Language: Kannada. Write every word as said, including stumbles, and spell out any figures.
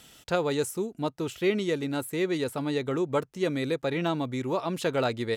ಗರಿಷ್ಠ ವಯಸ್ಸು ಮತ್ತು ಶ್ರೇಣಿಯಲ್ಲಿನ ಸೇವೆಯ ಸಮಯಗಳು ಬಡ್ತಿಯ ಮೇಲೆ ಪರಿಣಾಮ ಬೀರುವ ಅಂಶಗಳಾಗಿವೆ.